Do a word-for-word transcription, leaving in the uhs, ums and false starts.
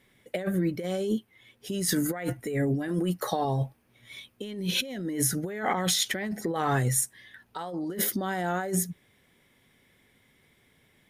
every day. He's right there when we call. In him is where our strength lies. I'll lift my eyes